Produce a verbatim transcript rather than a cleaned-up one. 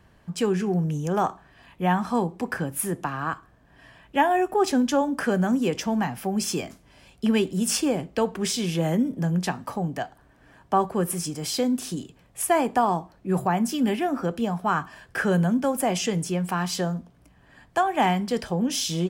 就入迷了，然后不可自拔。然而过程中可能也充满风险，因为一切都不是人能掌控的，包括自己的身体、赛道与环境的任何变化可能都在瞬间发生。当然，这同时